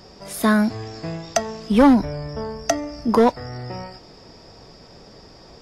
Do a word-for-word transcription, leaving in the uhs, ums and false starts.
さん、よん、ご。